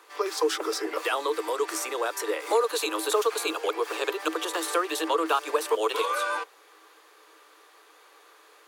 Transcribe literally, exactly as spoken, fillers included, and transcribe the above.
Play Social Casino. Download the Moto Casino app today. Moto Casino is a social casino. Void where prohibited. No purchase necessary. Visit moto dot U S for more details.